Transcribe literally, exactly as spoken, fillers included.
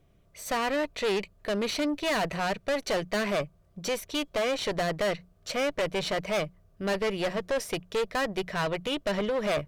सारा trade commission के आधार पर चलता है, जिसकी तयशुदा दर छह प्रतिशत है, मगर यह तो सिक्के का दिखावटी पहलू है।